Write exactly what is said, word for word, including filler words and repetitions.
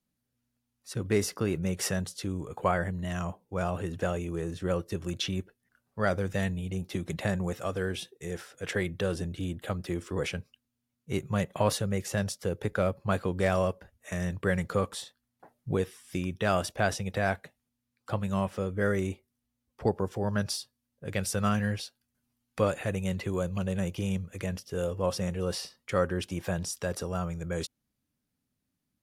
So basically, it makes sense to acquire him now while his value is relatively cheap, rather than needing to contend with others if a trade does indeed come to fruition. It might also make sense to pick up Michael Gallup and Brandon Cooks, with the Dallas passing attack coming off a very poor performance against the Niners, but heading into a Monday night game against the Los Angeles Chargers defense that's allowing the most.